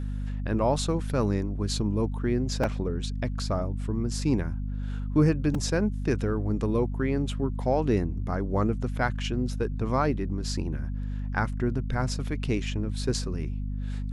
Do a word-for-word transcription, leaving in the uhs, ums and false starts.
and also fell in with some Locrian settlers exiled from Messina, who had been sent thither when the Locrians were called in by one of the factions that divided Messina after the pacification of Sicily,